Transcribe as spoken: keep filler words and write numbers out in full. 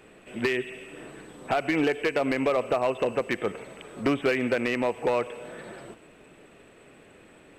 They have been elected a member of the House of the People. Do swear in the name of God